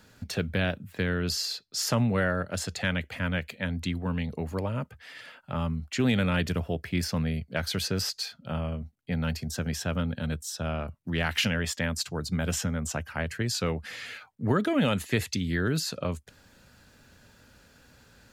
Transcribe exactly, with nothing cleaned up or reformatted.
Tibet, there's somewhere a satanic panic and deworming overlap. Um, Julian and I did a whole piece on The Exorcist uh, in nineteen seventy-seven and its uh, reactionary stance towards medicine and psychiatry. So we're going on fifty years of